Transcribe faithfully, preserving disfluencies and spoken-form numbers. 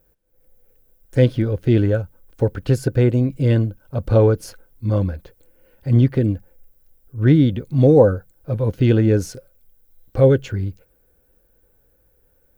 Thank you, Ophelia, for participating in A Poet's Moment. And you can read more of Ophelia's poetry